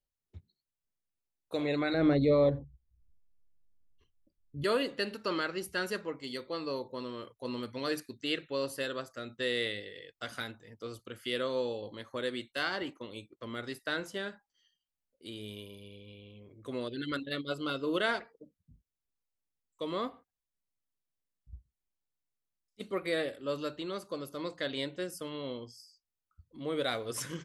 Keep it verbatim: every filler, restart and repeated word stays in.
Con mi hermana mayor. Yo intento tomar distancia porque yo cuando, cuando, cuando me pongo a discutir puedo ser bastante tajante, entonces prefiero mejor evitar y, con- y tomar distancia y como de una manera más madura. ¿Cómo? Sí, porque los latinos cuando estamos calientes somos muy bravos.